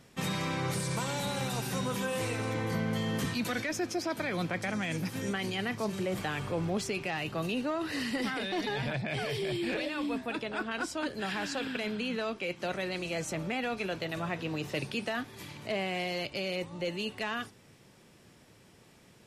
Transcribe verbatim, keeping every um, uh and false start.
¿Y por qué has hecho esa pregunta, Carmen? Mañana completa, con música y con Higo. Bueno, pues porque nos ha, sor- nos ha sorprendido que Torre de Miguel Sesmero, que lo tenemos aquí muy cerquita, eh, eh, dedica...